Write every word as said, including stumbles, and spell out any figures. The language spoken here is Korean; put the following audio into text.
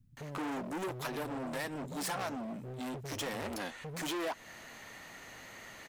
그 무역 관련된 이상한 이 규제, 네. 규제에